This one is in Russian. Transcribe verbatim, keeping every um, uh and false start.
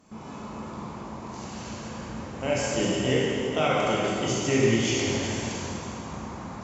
Настя, Арктик истеричка.